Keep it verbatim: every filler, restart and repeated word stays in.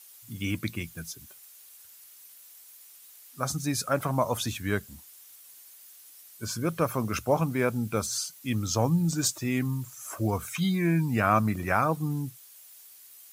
je begegnet sind. Lassen Sie es einfach mal auf sich wirken. Es wird davon gesprochen werden, dass im Sonnensystem vor vielen Jahrmilliarden